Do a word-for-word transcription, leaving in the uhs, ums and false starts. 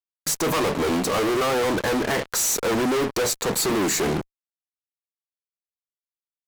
development, I rely on M X, a remote desktop solution.